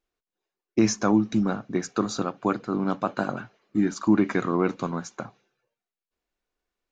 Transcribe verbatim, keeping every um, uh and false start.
Esta última destroza la puerta de una patada y descubre que Roberto no está.